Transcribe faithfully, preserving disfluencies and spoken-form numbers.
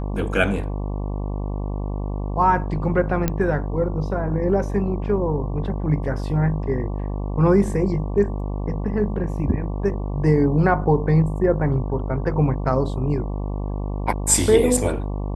de Ucrania. Ah, estoy completamente de acuerdo. O sea, él hace mucho, muchas publicaciones que uno dice, "Ey, este, este es el presidente de una potencia tan importante como Estados Unidos". Así Pero es, man.